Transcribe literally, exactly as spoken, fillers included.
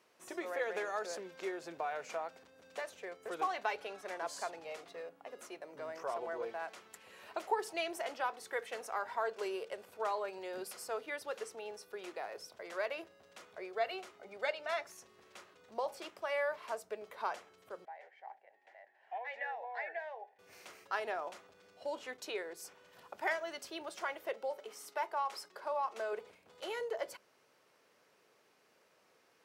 To be fair, there are some gears in BioShock. That's true. There's probably Vikings in an upcoming game, too. I could see them going somewhere with that. Of course, names and job descriptions are hardly enthralling news, so here's what this means for you guys. Are you ready? Are you ready? Are you ready, Max? Multiplayer has been cut from BioShock Infinite. Oh, I know, I know. I know. Hold your tears. Apparently, the team was trying to fit both a Spec Ops co-op mode and a